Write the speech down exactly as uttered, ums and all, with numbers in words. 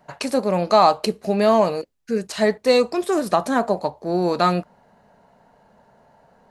약해서 그런가 이렇게 보면 그 잘 때 꿈속에서 나타날 것 같고 난